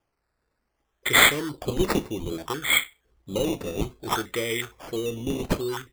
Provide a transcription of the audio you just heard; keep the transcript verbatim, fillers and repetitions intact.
For some political leaders, May Day is a day for a military